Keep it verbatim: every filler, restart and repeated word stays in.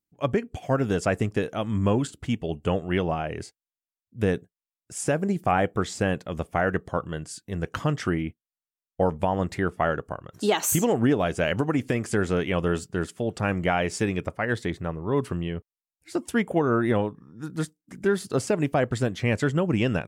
a big part of this, I think that uh, most people don't realize that seventy-five percent of the fire departments in the country are volunteer fire departments. Yes. People don't realize that. Everybody thinks there's a, you know, there's there's full-time guys sitting at the fire station down the road from you. There's a three-quarter, you know, there's there's a seventy-five percent chance there's nobody in that